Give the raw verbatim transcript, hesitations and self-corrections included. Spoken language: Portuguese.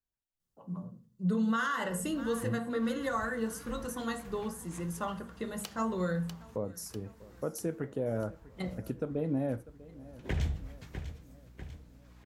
Do mar, assim, você vai comer melhor e as frutas são mais doces. Eles falam que é porque é mais calor. Pode ser. Pode ser, porque a- É. aqui também, né?